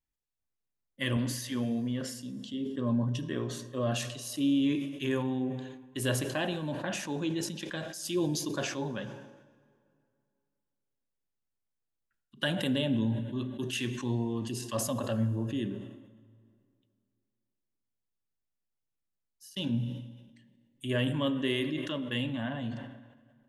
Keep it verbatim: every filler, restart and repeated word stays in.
Era um ciúme, assim, que, pelo amor de Deus. Eu acho que se eu fizesse carinho no cachorro, ele ia sentir ca- ciúmes do cachorro, velho. Tu tá entendendo o, o tipo de situação que eu tava envolvido? Sim. E a irmã dele também, ai.